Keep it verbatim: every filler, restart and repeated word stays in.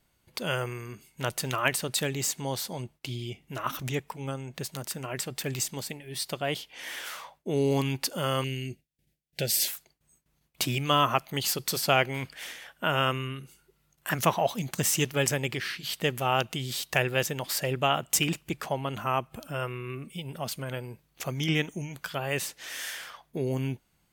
ähm, Nationalsozialismus und die Nachwirkungen des Nationalsozialismus in Österreich. Und ähm, das Thema hat mich sozusagen ähm, einfach auch interessiert, weil es eine Geschichte war, die ich teilweise noch selber erzählt bekommen habe ähm, in, aus meinem Familienumkreis. Und